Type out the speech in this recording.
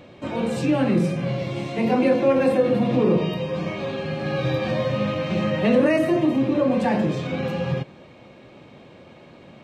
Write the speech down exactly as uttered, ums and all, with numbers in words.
Opciones de cambiar todo el resto de tu futuro. El resto de tu futuro, muchachos.